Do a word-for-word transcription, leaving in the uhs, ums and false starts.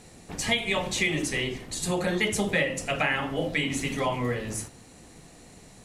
take the opportunity to talk a little bit about what B B C Drama is.